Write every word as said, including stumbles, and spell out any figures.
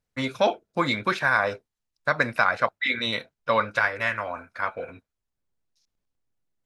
มีครบผู้หญิงผู้ชายถ้าเป็นสายช้อปปิ้งนี่โดนใจแน่นอนครับผม